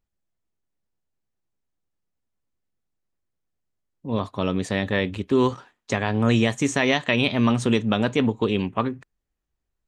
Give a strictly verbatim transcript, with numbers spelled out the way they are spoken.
Wah, kalau misalnya kayak gitu, cara ngeliat sih saya kayaknya emang sulit banget ya buku impor.